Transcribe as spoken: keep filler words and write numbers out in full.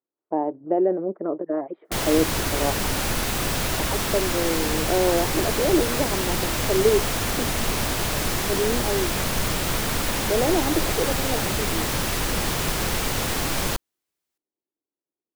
فده اللي أنا ممكن أقدر أعيشه في حياتي بصراحة. فحاسة إنه آه، الأسئلة لذيذة عامةً، سلّيت. حلوين أوي. والله لو عندِك أسئلة تانية ابعتي لي.